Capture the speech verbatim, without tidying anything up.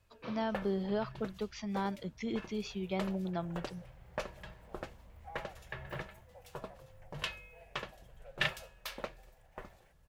Оҕонньордоохпуна быаһыах курдук санаан ытыы-ытыы сүүрэн муҥнаммытым